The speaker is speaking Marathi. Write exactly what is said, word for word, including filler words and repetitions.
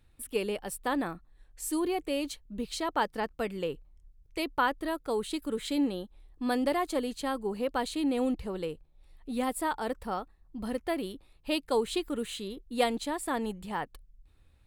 गेले असताना सूर्यतेज भिक्षापात्रात पडले, ते पात्र कौशिक ऋषींनी मंदराचलीच्या गुहेपाशी नेऊन ठेवले, ह्याचा अर्थ भर्तरी हे कौशिक ऋषी यांच्या सान्निध्यात.